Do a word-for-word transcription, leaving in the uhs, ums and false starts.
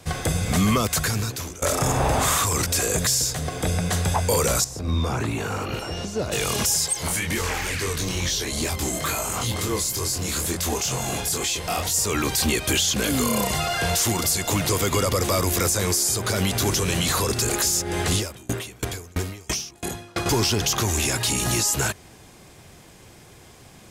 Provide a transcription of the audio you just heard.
Matka Natura, Hortex oraz Marian Zając wybiorą najdorodniejsze jabłka i prosto z nich wytłoczą coś absolutnie pysznego. Twórcy kultowego rabarbaru wracają z sokami tłoczonymi Hortex, jabłkiem pełnym miąższu, porzeczką jakiej nie znają.